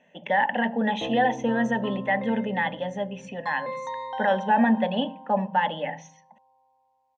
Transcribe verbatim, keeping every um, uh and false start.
Amèrica reconeixia les seves habilitats ordinàries addicionals, però els va mantenir com pàries.